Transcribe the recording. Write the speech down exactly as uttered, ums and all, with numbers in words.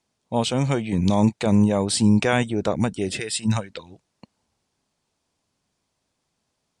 我想去元朗近祐善街，要搭乜嘢車先去到